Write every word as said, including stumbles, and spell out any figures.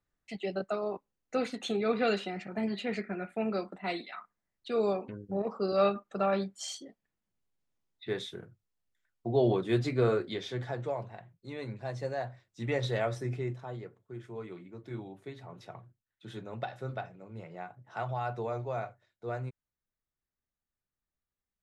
是觉得都都是挺优秀的选手，但是确实可能风格不太一样，就嗯，磨合不到一起。确实。不过我觉得这个也是看状态，因为你看现在，即便是 L C K，它也不会说有一个队伍非常强，就是能百分百能碾压。韩华夺完冠，夺完那